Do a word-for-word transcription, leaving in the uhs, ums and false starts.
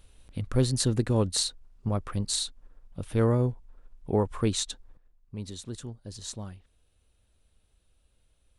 In presence of the gods, my prince, a pharaoh or a priest means as little as a slave.